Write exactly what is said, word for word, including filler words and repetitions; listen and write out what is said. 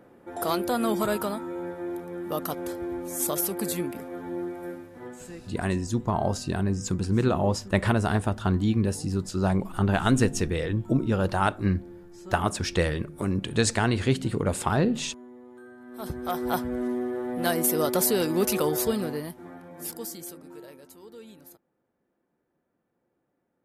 簡単なお祓いかな? わかった。早速準備を。Die eine sieht super aus, die andere sieht so ein bisschen mittel aus. Dann kann es einfach daran liegen, dass die sozusagen andere Ansätze wählen, um ihre Daten darzustellen. Und das ist gar nicht richtig oder falsch.